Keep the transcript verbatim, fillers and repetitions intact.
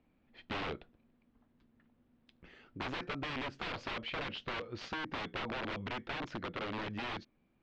Вперед! Газета Daily Star сообщает, что сытые по горло британцы, которые надеются